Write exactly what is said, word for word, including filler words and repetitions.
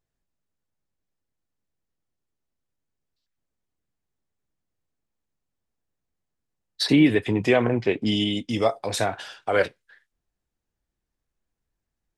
Sí, definitivamente. Y, y va, o sea, a ver.